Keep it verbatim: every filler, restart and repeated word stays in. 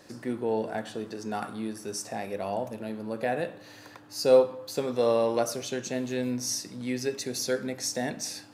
Google actually does not use this tag at all. They don't even look at it. So some of the lesser search engines use it to a certain extent.